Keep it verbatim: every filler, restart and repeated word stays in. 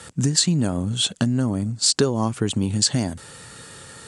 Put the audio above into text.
This he knows, and knowing, still offers me his hand.